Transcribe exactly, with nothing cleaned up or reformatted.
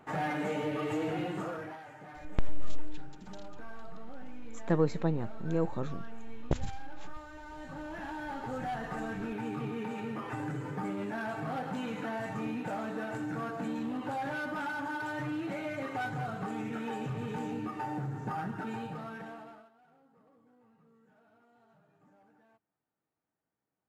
С тобой все понятно, я ухожу.